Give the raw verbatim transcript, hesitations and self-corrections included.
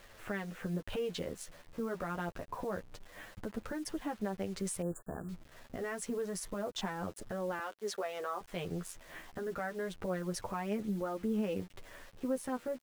friend from the pages, who were brought up at court. But the prince would have nothing to say to them, and as he was a spoiled child, and allowed his way in all things, and the gardener's boy was quiet and well behaved, he was suffered